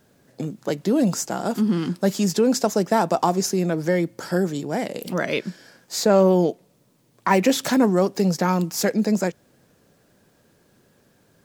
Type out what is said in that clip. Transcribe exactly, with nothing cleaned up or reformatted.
like doing stuff. Mm-hmm. Like he's doing stuff like that, but obviously in a very pervy way. Right. So I just kind of wrote things down, certain things I